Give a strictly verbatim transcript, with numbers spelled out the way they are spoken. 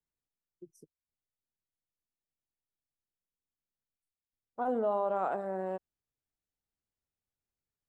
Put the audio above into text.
Sì. Allora,